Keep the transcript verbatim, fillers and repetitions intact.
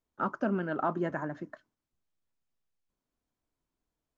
اكتر من الابيض على فكرة.